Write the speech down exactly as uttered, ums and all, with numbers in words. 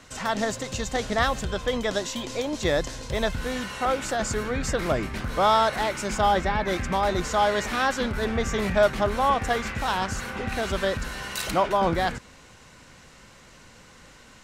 Had her stitches taken out of the finger that she injured in a food processor recently. But exercise addict Miley Cyrus hasn't been missing her Pilates class because of it. Not long after